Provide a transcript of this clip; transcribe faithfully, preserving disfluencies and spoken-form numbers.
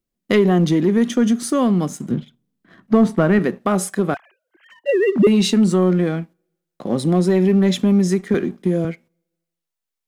Eğlenceli ve çocuksu olmasıdır. Dostlar, evet, baskı var. Değişim zorluyor. Kozmos evrimleşmemizi körüklüyor.